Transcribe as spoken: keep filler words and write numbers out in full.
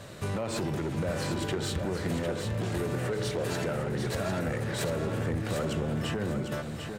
Nice little bit of maths is just working out where the fret slots go in a guitar neck so that the thing plays well in tune.